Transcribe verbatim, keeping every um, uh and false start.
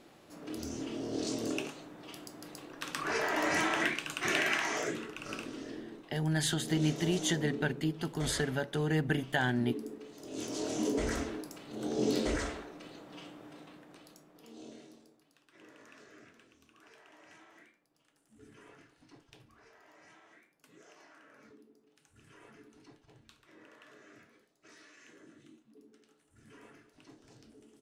È una sostenitrice del Partito Conservatore britannico.